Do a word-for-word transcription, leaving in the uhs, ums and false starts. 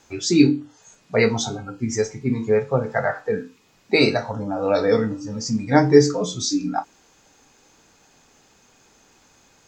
inclusivo. Vayamos a las noticias que tienen que ver con el carácter de la Coordinadora de Organizaciones Inmigrantes con su sigla.